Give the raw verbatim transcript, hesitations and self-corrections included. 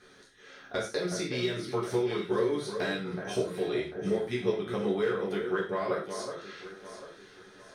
As M C D N's portfolio grows and hopefully more people become aware of their great products,